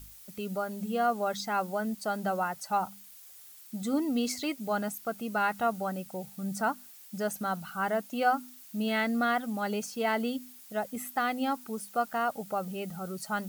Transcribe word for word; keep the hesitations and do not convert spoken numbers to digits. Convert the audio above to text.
कटिबन्धीय वर्षावन चन्दवा छ, जुन मिश्रित वनस्पतिबाट बनेको हुन्छ जसमा भारतीय, म्यानमार, मलेसियाली र स्थानीय पुष्पका उपभेदहरू छन्।